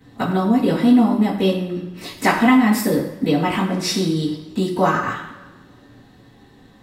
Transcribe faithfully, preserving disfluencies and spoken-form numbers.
กับน้องว่าเดี๋ยวให้น้องเนี่ยเป็นจากพนักงานเสิร์ฟเดี๋ยวมาทำบัญชีดีกว่า